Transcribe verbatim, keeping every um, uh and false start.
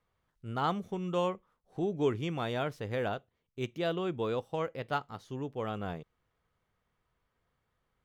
নাম সুন্দৰ সুগঢ়ী মায়াৰ চেহেৰাত এতিয়ালৈ বয়সৰ এটা আঁচোৰো পৰা নাই